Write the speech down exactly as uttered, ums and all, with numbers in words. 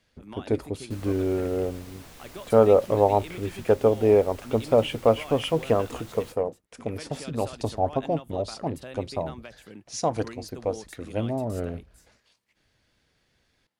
Peut-être aussi de, tu vois, d'avoir un purificateur d'air, un truc comme ça, je sais pas, je pense, je sens qu'il y a un truc comme ça. Parce qu'on est sensible, en fait, on s'en rend pas compte, mais on sent les trucs comme ça, hein. C'est ça, en fait, qu'on sait pas, c'est que vraiment, euh,